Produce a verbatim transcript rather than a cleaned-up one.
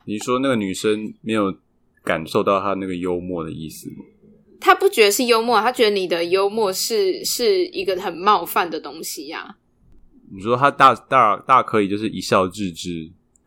你说那个女生没有感受到她那个幽默的意思吗？她不觉得是幽默，她觉得你的幽默是是一个很冒犯的东西呀、啊。你说她大大大可以就是一笑置之，